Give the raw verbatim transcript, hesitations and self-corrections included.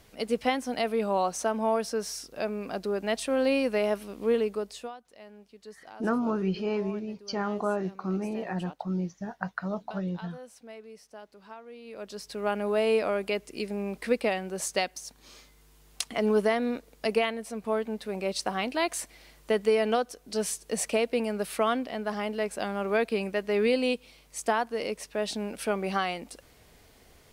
It depends on every horse. Some horses um, do it naturally. They have a really good trot, and you just ask no mu bihe bibi cyangwa bikomeye arakomeza akabakorera. Others maybe start to hurry or just to run away or get even quicker in the steps. And with them, again, it's important to engage the hind legs, that they are not just escaping in the front and the hind legs are not working, that they really start the expression from behind.